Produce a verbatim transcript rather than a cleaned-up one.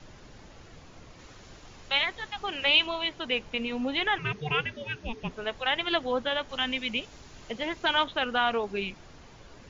मैं तो देखो नई मूवीज तो देखती नहीं हूँ, मुझे ना ना पुरानी मूवीज बहुत पसंद है, पुरानी मतलब बहुत ज्यादा पुरानी भी नहीं, जैसे सन ऑफ सरदार हो गई,